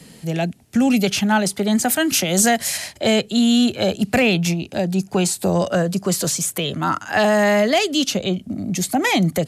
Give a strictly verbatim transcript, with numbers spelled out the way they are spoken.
della pluridecennale esperienza francese eh, i, eh, i pregi eh, di, questo, eh, di questo sistema. Eh, lei dice, e giustamente,